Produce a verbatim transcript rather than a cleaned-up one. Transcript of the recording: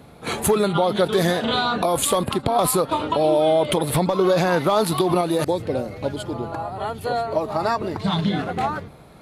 Full and ball करते हैं off stump के पास और थोड़ा सा फंबल हुए हैं। रन दो बना लिया, बहुत पड़ा है, अब उसको दो और खाना आपने